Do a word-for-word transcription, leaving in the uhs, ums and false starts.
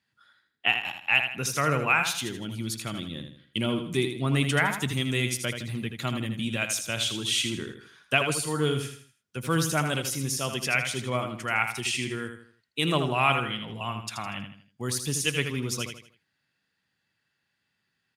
at, at the start of last year when he was coming in. You know, they, when they drafted him, they expected him to come in and be that specialist shooter. That was sort of the first time that I've seen the Celtics actually go out and draft a shooter in the lottery in a long time, where specifically was like